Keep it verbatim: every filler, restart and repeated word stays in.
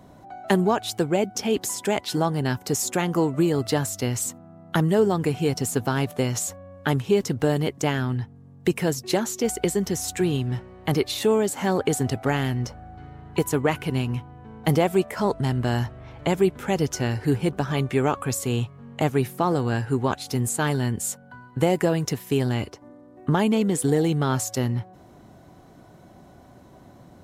And watch the red tape stretch long enough to strangle real justice. I'm no longer here to survive this. I'm here to burn it down. Because justice isn't a stream, and it sure as hell isn't a brand. It's a reckoning. And every cult member, every predator who hid behind bureaucracy, every follower who watched in silence, they're going to feel it. My name is Lily Marston.